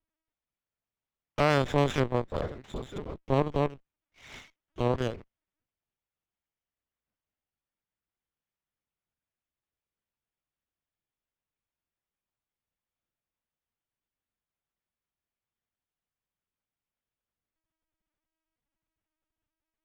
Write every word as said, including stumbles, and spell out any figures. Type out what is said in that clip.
Ha, sosyopat aynen, sosyopat. Doğru doğru. Doğru yani.